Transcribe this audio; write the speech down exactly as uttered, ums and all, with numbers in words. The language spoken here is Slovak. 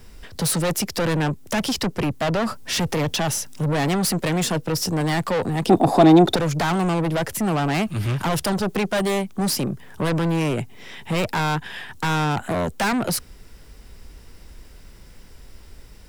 To sú veci, ktoré nám v takýchto prípadoch šetria čas. Lebo ja nemusím premýšľať proste na nejakou, nejakým ochorením, ktoré už dávno malo byť vakcinované, uh-huh. ale v tomto prípade musím, lebo nie je. Hej, a, a e, tam